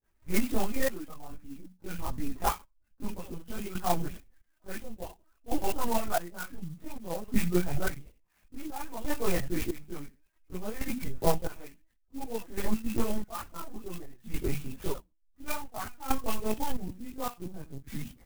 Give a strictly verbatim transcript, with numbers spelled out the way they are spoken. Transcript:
幾種呢一類嘅案件嘅下調查，中國仲需要透明。喺中國，我覺得我係但係唔清楚證據係乜嘢。點解我一個人被定罪？仲有呢啲情況就係中國社會之中發生好多人事被起訴，將法三個嘅江湖之間總係同事。